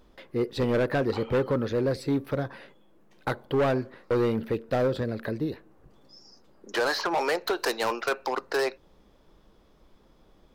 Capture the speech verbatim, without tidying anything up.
Eh, señor alcalde, ¿se puede conocer la cifra actual de infectados en la alcaldía? Yo en este momento tenía un reporte de